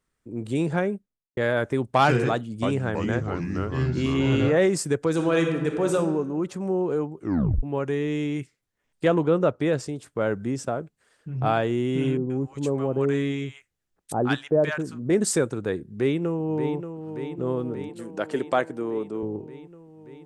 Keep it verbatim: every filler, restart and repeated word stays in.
em Ginheim, que é, tem o parque lá de Ginheim, né? né? E é isso. Depois eu morei. Depois eu, no último eu, eu morei. Fiquei alugando A P, assim, tipo Airbnb, sabe? Uhum. Aí uhum. no último eu morei ali, ali perto, perto, bem no centro daí, bem no, bem no, bem no, no, no daquele parque do, do